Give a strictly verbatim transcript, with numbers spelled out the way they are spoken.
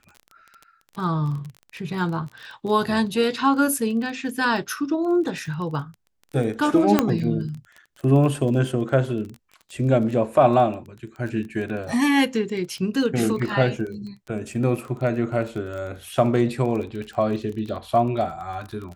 嗯，是这样吧？我感觉抄歌词应该是在初中的时候吧，对，高中初中就没有了。时候就，初中的时候那时候开始情感比较泛滥了嘛，就开始觉得，哎，对对，情窦就初开，就开始对情窦初开，就开始伤悲秋了，就抄一些比较伤感啊这种